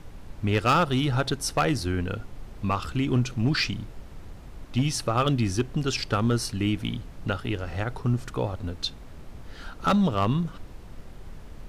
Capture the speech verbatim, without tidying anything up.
Merari hatte zwei Söhne, Machli und Mushi. Dies waren die Sippen des Stammes Levi, nach ihrer Herkunft geordnet. Amram